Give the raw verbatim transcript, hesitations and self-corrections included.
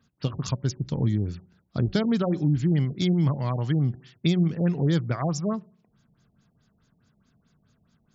צריך לחפש את האויב. היותר מדי אויבים, אם הערבים, אם אין אויב בעזה,